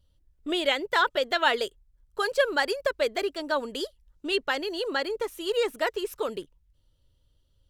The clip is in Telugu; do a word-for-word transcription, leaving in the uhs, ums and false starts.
మీరంతా పెద్దవాళ్ళే, కొంచెం మరింత పెద్దరికంగా ఉండి, మీ పనిని మరింత సీరియస్గా తీసుకోండి.